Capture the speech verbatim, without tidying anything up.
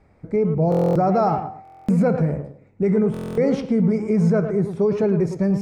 की बहुत ज़्यादा इज्जत है, लेकिन उस देश की भी इज्जत इस सोशल डिस्टेंस